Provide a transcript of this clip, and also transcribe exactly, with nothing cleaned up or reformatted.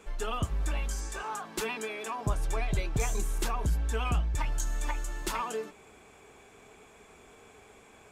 up. Blame it on my sweat, they got me sauced up. All this